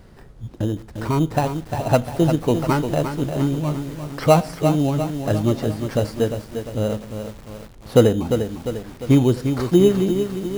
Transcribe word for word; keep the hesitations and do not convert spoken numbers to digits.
uh, contact, have physical contact with anyone, trust anyone as much as he trusted uh, Sulaiman. He was clearly